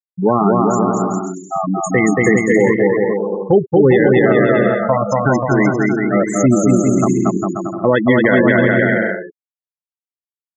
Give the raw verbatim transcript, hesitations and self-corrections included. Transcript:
runs, um, same thing for hopefully a cross-country season. How about you guys?